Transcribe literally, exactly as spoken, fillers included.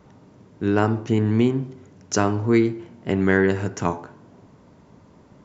Lam Pin Min Zhang Hui and Maria Hertogh